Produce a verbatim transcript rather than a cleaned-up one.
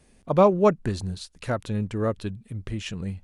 "About what business?" the captain interrupted impatiently.